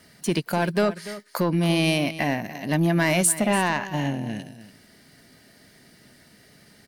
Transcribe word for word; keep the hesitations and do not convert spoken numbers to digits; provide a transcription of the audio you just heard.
Ti ricordo come eh, la mia maestra eh,